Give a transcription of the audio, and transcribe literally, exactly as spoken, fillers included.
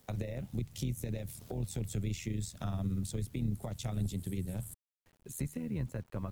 are there with kids that have all sorts of issues. Um, so it's been quite challenging to be there. Cesareans at Kamak